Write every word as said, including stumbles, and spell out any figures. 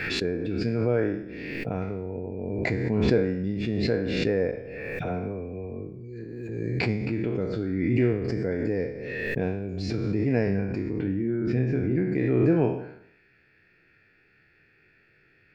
して女性の場合あの結婚したり妊娠したりしてあの研究とかそういう医療の世界であの持続できないなんていうことを言う先生もいるけど、でも